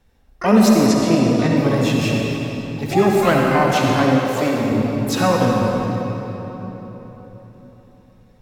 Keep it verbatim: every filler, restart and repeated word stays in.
Honesty is key in any relationship. If your friend asks you how you're feeling, tell them